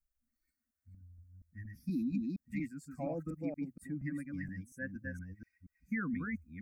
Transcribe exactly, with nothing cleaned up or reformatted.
And he, Jesus, called the people to him again and said to them, Hear me,